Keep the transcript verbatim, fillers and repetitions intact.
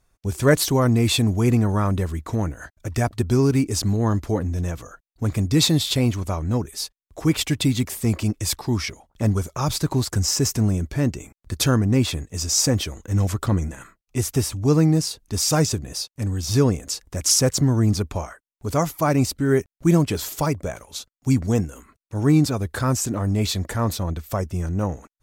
With threats to our nation waiting around every corner, adaptability is more important than ever. When conditions change without notice, quick strategic thinking is crucial. And with obstacles consistently impending, determination is essential in overcoming them. It's this willingness, decisiveness, and resilience that sets Marines apart. With our fighting spirit, we don't just fight battles, we win them. Marines are the constant our nation counts on to fight the unknown.